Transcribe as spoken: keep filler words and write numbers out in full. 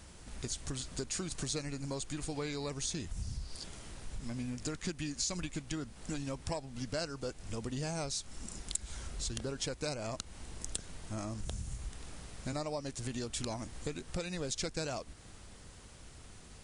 it's pre- the truth presented in the most beautiful way you'll ever see. I mean, there could be, somebody could do it, you know, probably better, but nobody has. So you better check that out. Um, and I don't want to make the video too long. But, but anyways, check that out.